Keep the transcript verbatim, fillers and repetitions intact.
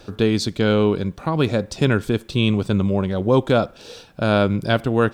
days ago and probably had ten or fifteen within the morning. I woke up um, after work